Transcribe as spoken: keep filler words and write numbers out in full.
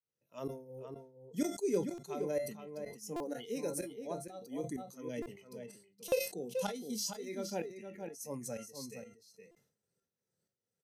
あの、あの、よくよく考えてみると、その何、映画全部終わった後よくよく考えてみると、結構対比して描かれている存在でして、